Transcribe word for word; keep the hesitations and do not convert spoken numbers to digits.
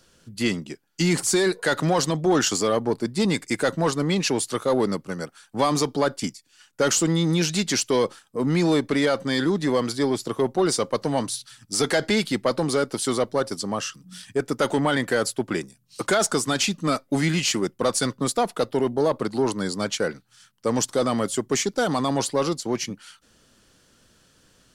деньги. И их цель – как можно больше заработать денег и как можно меньше у страховой, например, вам заплатить. Так что не, не ждите, что милые, приятные люди вам сделают страховой полис, а потом вам за копейки, и потом за это все заплатят за машину. Это такое маленькое отступление. Каска значительно увеличивает процентную ставку, которая была предложена изначально. Потому что, когда мы это все посчитаем, она может сложиться в очень...